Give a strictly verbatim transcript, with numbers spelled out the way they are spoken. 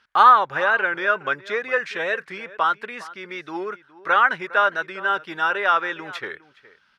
આ અભયારણ્ય મંચેરિયલ શહેરથી પાંત્રીસ કિમી દૂર પ્રાણહિતા નદીના કિનારે આવેલું છે.